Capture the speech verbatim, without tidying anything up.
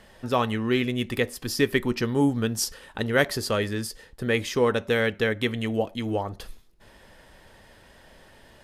on. You really need to get specific with your movements and your exercises to make sure that they're they're giving you what you want.